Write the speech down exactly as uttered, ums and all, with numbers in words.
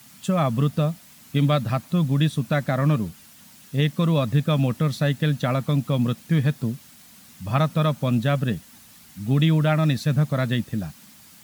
ଉଚ୍ଚ ଆବୃତ କିମ୍ବା ଧାତୁ ଗୁଡ଼ି ସୂତା କାରଣରୁ ଏକରୁ ଅଧିକ ମୋଟର ସାଇକେଲ ଚାଳକଙ୍କ ମୃତ୍ୟୁ ହେତୁ ଭାରତର ପଞ୍ଜାବରେ ଗୁଡ଼ି ଉଡ଼ାଣ ନିଷେଧ କରାଯାଇଥିଲା।